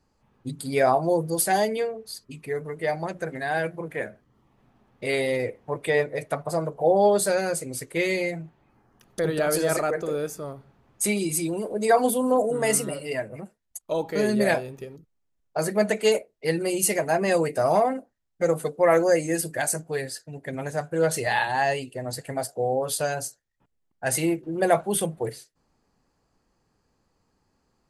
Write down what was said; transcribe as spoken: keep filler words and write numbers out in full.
y que llevamos dos años y que yo creo que vamos a terminar porque, eh, porque están pasando cosas y no sé qué. Pero ya Entonces, venía hace rato cuenta. de eso. Sí, sí, un- digamos uno, un mes y Mm, medio, algo, ¿no? ok, Entonces, ya, ya mira, entiendo. hace cuenta que él me dice que andaba medio agüitadón, pero fue por algo de ahí de su casa, pues como que no les dan privacidad y que no sé qué más cosas. Así me la puso, pues.